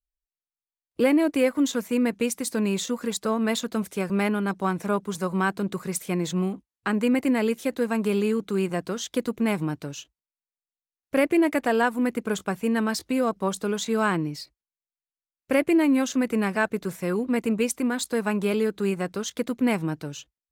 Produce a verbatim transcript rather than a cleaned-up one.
Λένε ότι έχουν σωθεί με πίστη στον Ιησού Χριστό μέσω των φτιαγμένων από ανθρώπους δογμάτων του χριστιανισμού, αντί με την αλήθεια του Ευαγγελίου του Ύδατος και του Πνεύματος. Πρέπει να καταλάβουμε τι προσπαθεί να μας πει ο Απόστολος Ιωάννης. Πρέπει να νιώσουμε την αγάπη του Θεού με την πίστη μας στο Ευαγγέλιο του Ύδατος και του Πνεύματος.